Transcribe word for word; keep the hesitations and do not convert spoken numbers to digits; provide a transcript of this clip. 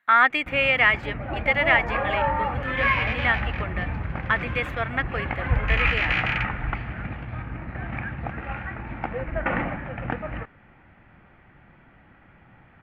ആതിഥേയ രാജ്യം ഇതര രാജ്യങ്ങളെ ബഹുദൂരം പിന്നിലാക്കിക്കൊണ്ട് അതിൻ്റെ സ്വർണ്ണക്കൊയ്ത്ത് തുടരുകയാണ്.